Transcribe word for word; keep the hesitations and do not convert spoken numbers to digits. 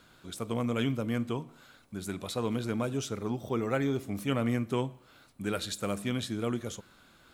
Lo que está tomando el Ayuntamiento, desde el pasado mes de mayo se redujo el horario de funcionamiento de las instalaciones hidráulicas